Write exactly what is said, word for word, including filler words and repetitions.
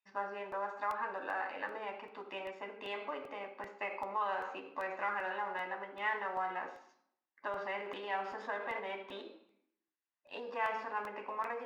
vas viendo, vas trabajando la, en la medida que tú tienes el tiempo y te, pues, te acomodas y puedes trabajar a la una de la mañana o a las doce del día, o sea, eso depende de ti. Y ya es solamente como rellenar